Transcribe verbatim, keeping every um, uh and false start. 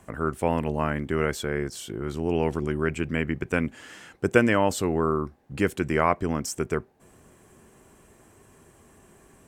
I heard fall into line, do what I say. It's it was a little overly rigid maybe, but then but then they also were gifted the opulence that they're